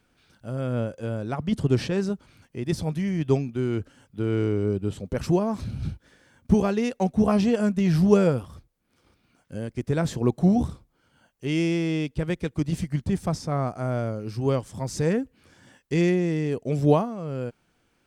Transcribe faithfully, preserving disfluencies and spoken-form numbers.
euh, euh, l'arbitre de chaise est descendu donc de, de, de son perchoir pour aller encourager un des joueurs euh, qui était là sur le court et qui avait quelques difficultés face à un joueur français. Et on voit... Euh,